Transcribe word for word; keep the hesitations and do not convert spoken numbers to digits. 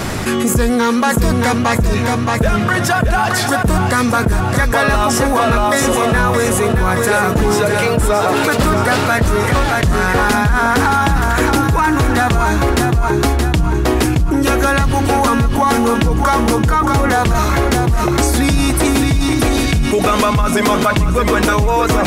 Zengamba kamba kamba temperature touch kamba yakala kuwa mapenzi nawe zinkwata kutoka pati mkwano ndaba yakala kuwa mkwano bokambo kambo laba sweetie kugamba mazima kati gwe gwenda woza